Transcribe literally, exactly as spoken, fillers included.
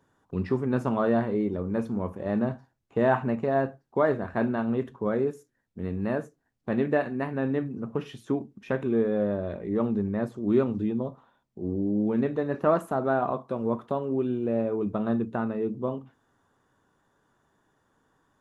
ونشوف الناس رأيها ايه. لو الناس موافقانا كده احنا كده كويس، اخدنا ريت كويس من الناس، فنبدأ ان احنا نب- نخش السوق بشكل آه، يرضي الناس ويرضينا، ونبدأ نتوسع بقى اكتر واكتر، وال- والبراند بتاعنا يكبر.